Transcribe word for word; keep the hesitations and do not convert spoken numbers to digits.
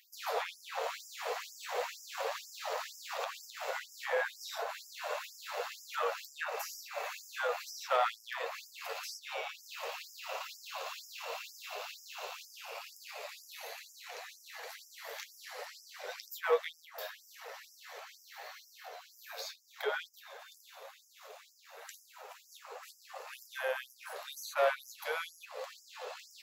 Side is good.